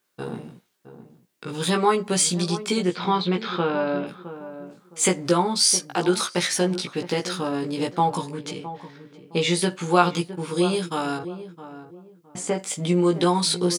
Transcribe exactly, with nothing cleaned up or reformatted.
Vraiment une possibilité de transmettre, heu, cette danse à d'autres personnes qui peut-être, heu, n'y avaient pas encore goûté et juste de pouvoir découvrir, heu, cette du mot danse aussi.